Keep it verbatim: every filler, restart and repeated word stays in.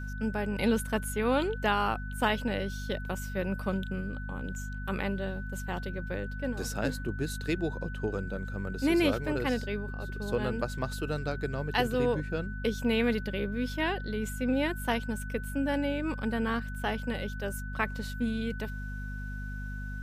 Und bei den Illustrationen, da zeichne ich was für den Kunden und am Ende das fertige Bild. Genau. Das heißt, du bist Drehbuchautorin, dann kann man das nee, so nee, sagen? Nee, ich bin keine Drehbuchautorin. Sondern was machst du dann da genau mit also, den Drehbüchern? Ich nehme die Drehbücher, lese sie mir, zeichne Skizzen daneben und danach zeichne ich das praktisch wie der